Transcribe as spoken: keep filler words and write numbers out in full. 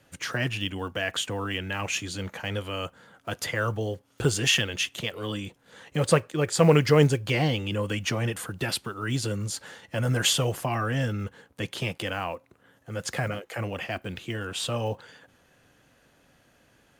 tragedy to her backstory, and now she's in kind of a, a terrible position, and she can't really, you know, it's like like someone who joins a gang, you know, they join it for desperate reasons, and then they're so far in they can't get out. And that's kind of kind of what happened here. So